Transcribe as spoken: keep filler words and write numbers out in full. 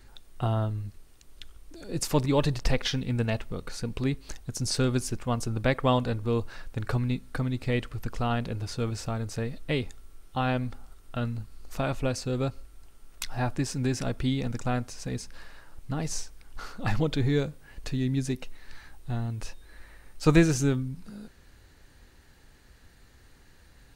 Um, it's for the auto detection in the network. Simply, it's a service that runs in the background and will then communi communicate with the client and the server side and say, hey, I'm a Firefly server, I have this and this I P, and the client says, nice, I want to hear to your music. And so this is the